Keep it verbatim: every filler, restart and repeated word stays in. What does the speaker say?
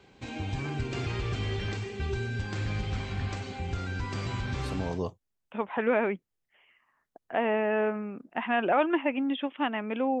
بس الموضوع طب حلو قوي. أم، احنا الاول محتاجين نشوف هنعمله